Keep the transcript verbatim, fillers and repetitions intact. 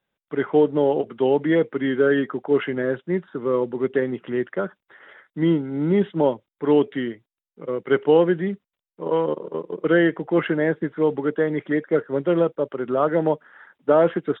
prehodno obdobje pri reji kokoši nesnic v obogatenih kletkah. Mi nismo proti prepovedi reje kokoši nesnic v obogatenih kletkah, vendarle pa predlagamo daljše